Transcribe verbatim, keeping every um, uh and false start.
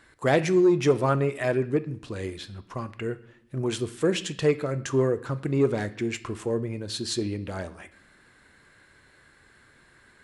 Gradually, Giovanni added written plays and a prompter, and was the first to take on tour a company of actors performing in a Sicilian dialect.